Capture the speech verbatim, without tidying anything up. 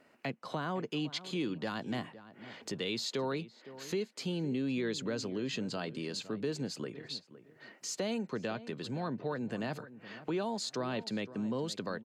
at cloud h q dot net. Today's story, fifteen New Year's resolutions ideas for business leaders. Staying productive is more important than ever. We all strive to make the most of our